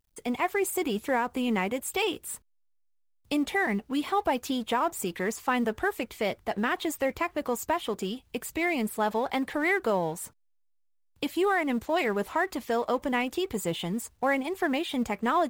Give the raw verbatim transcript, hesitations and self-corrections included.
in every city throughout the United States. In turn, we help I T job seekers find the perfect fit that matches their technical specialty, experience level, and career goals. If you are an employer with hard-to-fill open I T positions or an information technology